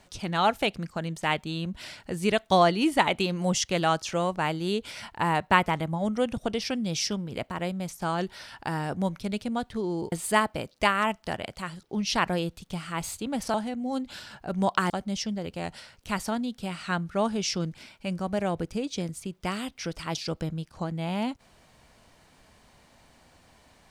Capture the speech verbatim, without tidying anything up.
کنار فکر میکنیم زدیم، زیر قالی زدیم مشکلات رو، ولی بدن ما اون رو خودش رو نشون میده. برای مثال ممکنه که ما تو ضرب درد داره تحقیق اون شرایطی که هستیم، مثاهمون معلومات نشون داده که کسانی که همراهشون هنگام رابطه جنسی درد رو تجربه میکنه